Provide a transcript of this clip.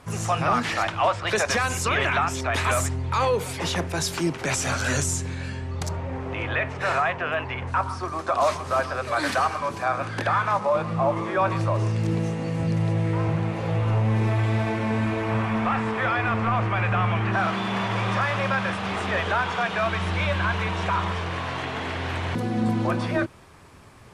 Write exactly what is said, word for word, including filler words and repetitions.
Von Lahnstein, Ausrichter des Lahnstein. Pass auf, ich hab was viel Besseres. Die letzte Reiterin, die absolute Außenseiterin, meine Damen und Herren, Dana Wolf auf Dionysos. Was für ein Applaus, meine Damen und Herren. Die Teilnehmer des diesjährigen Lahnstein Derbys gehen an den Start. Und hier...